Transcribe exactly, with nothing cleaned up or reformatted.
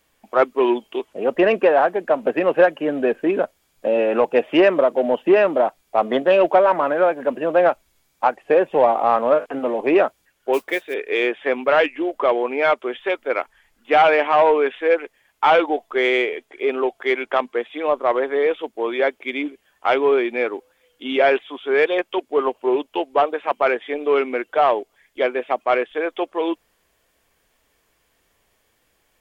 comprar productos. Ellos tienen que dejar que el campesino sea quien decida eh, lo que siembra, como siembra. También tienen que buscar la manera de que el campesino tenga acceso a, a nuevas tecnologías. Porque se, eh, sembrar yuca, boniato, etcétera, ya ha dejado de ser algo que en lo que el campesino a través de eso podía adquirir algo de dinero. Y al suceder esto, pues los productos van desapareciendo del mercado. Y al desaparecer estos productos,